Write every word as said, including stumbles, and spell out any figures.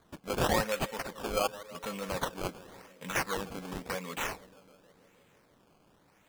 but I weren't able to clear up within the next week and just wait until the weekend, which